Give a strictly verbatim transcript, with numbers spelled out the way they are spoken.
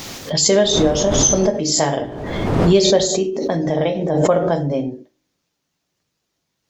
Les seves lloses són de pissarra i és bastit en terreny de fort pendent.